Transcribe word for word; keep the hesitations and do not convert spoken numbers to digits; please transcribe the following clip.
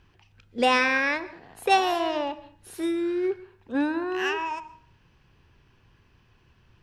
两、三、四、五。